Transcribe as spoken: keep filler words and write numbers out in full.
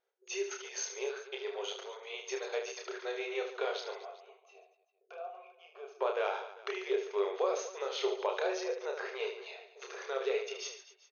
Детский смех, или, может, вы умеете находить вдохновение в каждом моменте? Дамы и господа, приветствуем вас на шоу-показе «Натхнение». Вдохновляйтесь!